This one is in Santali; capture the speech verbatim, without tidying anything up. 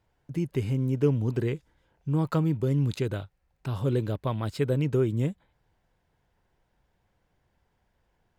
ᱡᱩᱫᱤ ᱛᱮᱦᱮᱧ ᱧᱤᱫᱟᱹ ᱢᱩᱫᱽᱨᱮ ᱱᱚᱶᱟ ᱠᱟᱹᱢᱤ ᱵᱟᱹᱧ ᱢᱩᱪᱟᱹᱫᱟ ᱛᱟᱦᱚᱞᱮ ᱜᱟᱯᱟ ᱢᱟᱪᱮᱫᱟᱹᱱᱤ ᱫᱚ ᱤᱧᱮ